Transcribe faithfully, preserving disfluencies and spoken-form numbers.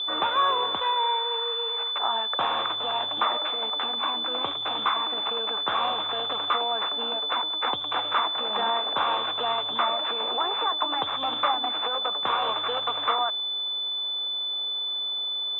One shot for maximum damage, feel the power, feel the force.